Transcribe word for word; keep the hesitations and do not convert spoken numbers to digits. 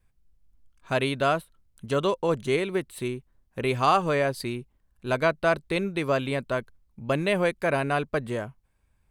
ਹਰੀਦਾਸ, ਜਦੋਂ ਉਹ ਜੇਲ੍ਹ ਵਿੱਚ ਸੀ, ਰਿਹਾਅ ਹੋਇਆ ਸੀ, ਲਗਾਤਾਰ ਤਿੰਨ ਦੀਵਾਲੀਆਂ ਤੱਕ ਬੰਨ੍ਹੇ ਹੋਏ ਘਰਾਂ ਨਾਲ ਭੱਜਿਆ।